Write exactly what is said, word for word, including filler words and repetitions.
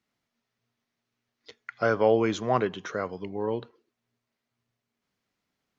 I have always wanted to travel the world.